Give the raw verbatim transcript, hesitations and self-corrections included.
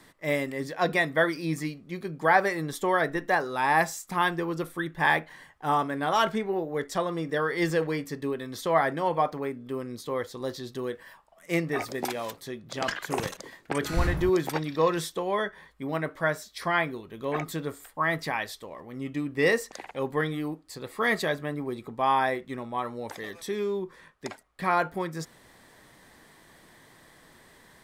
And it's, again, very easy. You could grab it in the store. I did that last time there was a free pack. Um, and a lot of people were telling me there is a way to do it in the store. I know about the way to do it in the store, so let's just do it in this video to jump to it. What you want to do is when you go to store, you want to press triangle to go into the franchise store. When you do this, it'll bring you to the franchise menu where you can buy, you know, Modern Warfare two, the C O D points.